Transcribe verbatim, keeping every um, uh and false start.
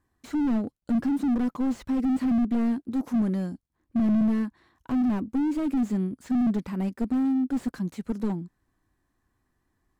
फुङाव ओंखाम संग्राखौ सिफायगोन सानोब्ला दुखु मोनो, मानोना आंहा बै जायगाजों सोमोन्दो थानाय गोबां गोसोखांथिफोर दं।